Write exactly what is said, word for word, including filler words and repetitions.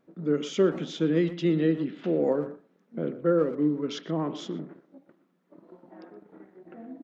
the circuits in eighteen eighty-four at Baraboo, Wisconsin.